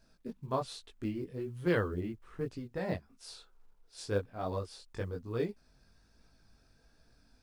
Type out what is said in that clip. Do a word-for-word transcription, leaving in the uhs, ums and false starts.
"It must be a very pretty dance," said Alice timidly.